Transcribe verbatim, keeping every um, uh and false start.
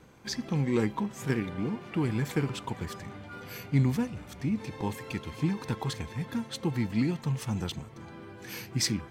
τον λαϊκό θρύλο του ελεύθερου σκοπευτή. Η νουβέλα αυτή τυπώθηκε το χίλια οκτακόσια δέκα στο βιβλίο των φαντασμάτων. Η συλλογή